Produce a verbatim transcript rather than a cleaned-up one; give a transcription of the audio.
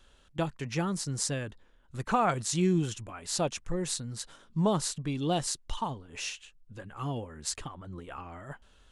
Doctor Johnson said, "The cards used by such persons must be less polished than ours commonly are."